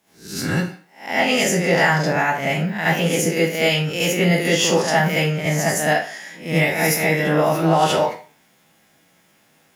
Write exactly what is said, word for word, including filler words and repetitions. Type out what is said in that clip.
I think it's a good and a bad thing. I think it's a good thing. It's been a good short-term thing in the sense that, you know, post-COVID, a lot of large